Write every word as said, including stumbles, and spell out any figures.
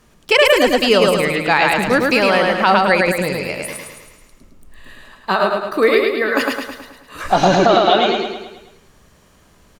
Get us in the feels here, you guys, because we're feeling how great this movie is. Uh, Queen, you're... uh, I mean...